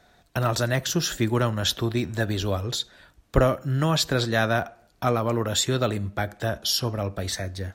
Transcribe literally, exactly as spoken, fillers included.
En els annexos figura un estudi de visuals, però no es trasllada a la valoració de l'impacte sobre el paisatge.